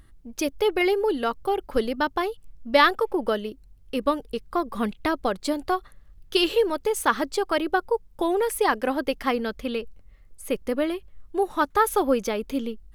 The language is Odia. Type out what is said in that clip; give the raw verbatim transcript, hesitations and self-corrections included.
ଯେତେବେଳେ ମୁଁ ଲକର୍ ଖୋଲିବା ପାଇଁ ବ୍ୟାଙ୍କକୁ ଗଲି ଏବଂ ଏକ ଘଣ୍ଟା ପର୍ଯ୍ୟନ୍ତ କେହି ମୋତେ ସାହାଯ୍ୟ କରିବାକୁ କୌଣସି ଆଗ୍ରହ ଦେଖାଇନଥିଲେ, ସେତେବେଳେ ମୁଁ ହତାଶ ହୋଇଯାଇଥିଲି।